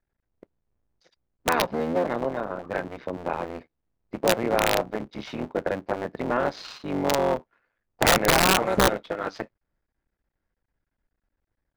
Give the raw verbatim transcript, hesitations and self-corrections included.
Ma finora non ha grandi fondali, tipo arriva a venticinque trenta metri massimo, tranne la zona dove c'è una, se-